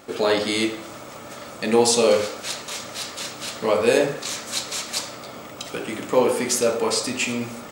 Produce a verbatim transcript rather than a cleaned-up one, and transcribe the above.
play here, and also right there, but you could probably fix that by stitching